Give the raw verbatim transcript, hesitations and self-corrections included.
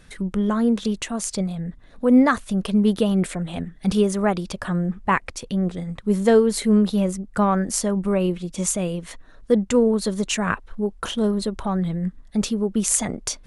who blindly trust in him, when nothing can be gained from him, and he is ready to come back to England with those whom he has gone so bravely to save. The doors of the trap will close upon him, and he will be sent